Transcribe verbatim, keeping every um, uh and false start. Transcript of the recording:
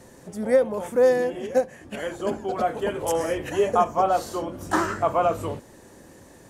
Durer, mon frère. Raison pour laquelle on revient avant la sortie, avant la sortie.